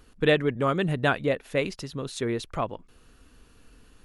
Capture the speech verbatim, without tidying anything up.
But Edward Norman had not yet faced his most serious problem.